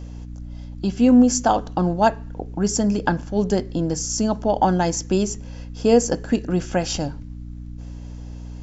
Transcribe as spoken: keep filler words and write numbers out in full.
If you missed out on what recently unfolded in the Singapore online space, here's a quick refresher.